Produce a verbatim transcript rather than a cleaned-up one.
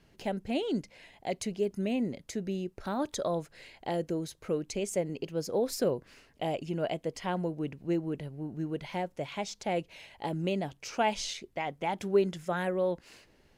campaigned uh, to get men to be part of uh, those protests, and it was also, uh, you know, at the time we would we would have, we would have the hashtag uh, Men Are Trash that that went viral.